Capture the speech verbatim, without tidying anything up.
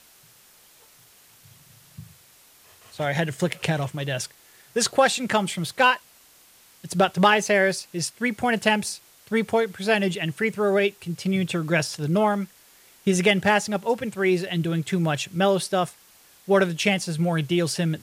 Sorry, I had to flick a cat off my desk. This question comes from Scott. It's about Tobias Harris. His three-point attempts, three-point percentage, and free throw rate continue to regress to the norm. He's again passing up open threes and doing too much mellow stuff. What are the chances Morey deals him